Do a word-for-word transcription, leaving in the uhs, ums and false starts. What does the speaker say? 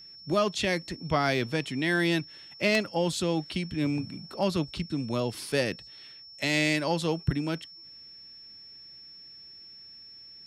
well checked by a veterinarian, and also keep them also keep them well fed, and also pretty much